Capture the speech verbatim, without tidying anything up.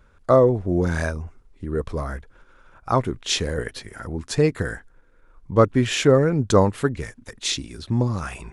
"Oh, well," he replied, "out of charity I will take her, but be sure and don't forget that she is mine."